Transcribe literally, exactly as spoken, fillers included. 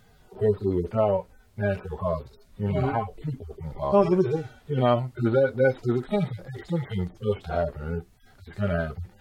hopefully without natural causes. You know, mm-hmm. how people can cause oh, it. You know, because that, that's the extinction is supposed to happen. It's going to happen.